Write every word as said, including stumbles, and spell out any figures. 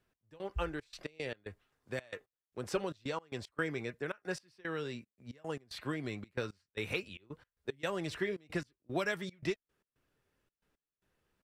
don't understand that when someone's yelling and screaming, they're not necessarily yelling and screaming because they hate you. They're yelling and screaming because whatever you did